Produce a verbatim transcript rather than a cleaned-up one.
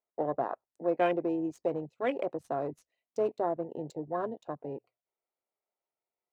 all about. We're going to be spending three episodes deep diving into one topic.